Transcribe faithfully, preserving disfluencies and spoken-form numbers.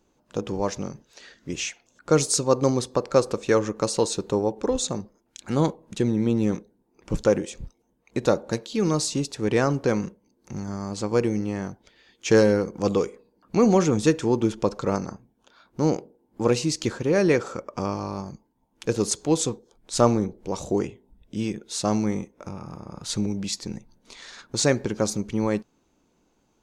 эту важную вещь. Кажется, в одном из подкастов я уже касался этого вопроса, но, тем не менее, повторюсь. Итак, какие у нас есть варианты э, заваривания чая водой? Мы можем взять воду из-под крана. Ну, в российских реалиях э, этот способ самый плохой и самый э, самоубийственный. Вы сами прекрасно понимаете,